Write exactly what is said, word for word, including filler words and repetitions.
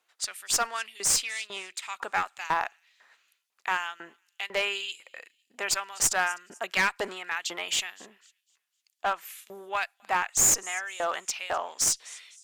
So for someone who's hearing you talk about that, um, and they, there's almost um, a gap in the imagination of what that scenario entails,